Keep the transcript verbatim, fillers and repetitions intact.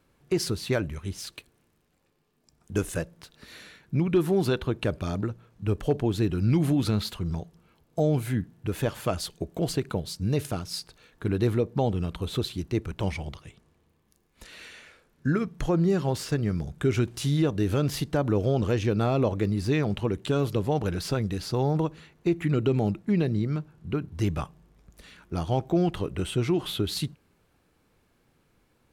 et sociale du risque. De fait, nous devons être capables de proposer de nouveaux instruments en vue de faire face aux conséquences néfastes que le développement de notre société peut engendrer. Le premier enseignement que je tire des vingt-six tables rondes régionales organisées entre le quinze novembre et le cinq décembre est une demande unanime de débat. La rencontre de ce jour se situe